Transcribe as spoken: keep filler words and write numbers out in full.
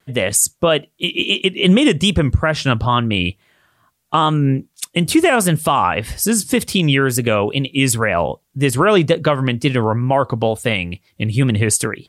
this, but it, it, it made a deep impression upon me. Um, in two thousand five, so this is fifteen years ago in Israel, the Israeli government did a remarkable thing in human history.